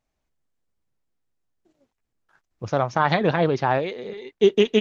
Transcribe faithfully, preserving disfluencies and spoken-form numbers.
Ủa sao làm sai hết được hay vậy trái? ý, ý, ý,